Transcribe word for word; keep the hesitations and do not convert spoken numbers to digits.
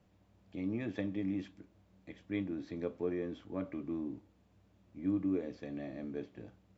can you scientists explain to Singaporeans what to do you do as an ambassador